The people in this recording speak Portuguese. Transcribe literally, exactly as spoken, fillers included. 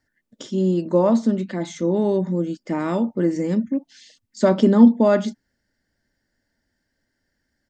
que gostam de cachorro e tal, por exemplo, só que não pode.